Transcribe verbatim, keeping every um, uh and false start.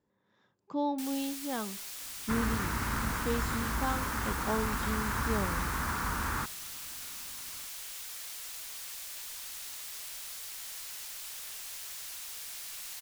Koh Mui Hiang Julie, Tracie Pang and Ong Jin Teong.